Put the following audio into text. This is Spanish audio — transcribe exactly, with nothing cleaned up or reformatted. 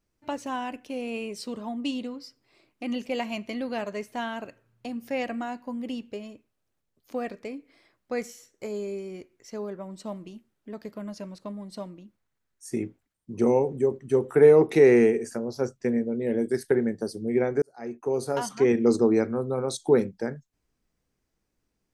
Pasar que surja un virus en el que la gente en lugar de estar enferma con gripe fuerte, pues eh, se vuelva un zombie, lo que conocemos como un zombie. Sí, yo, yo, yo creo que estamos as- teniendo niveles de experimentación muy grandes. Hay cosas Ajá. que los gobiernos no nos cuentan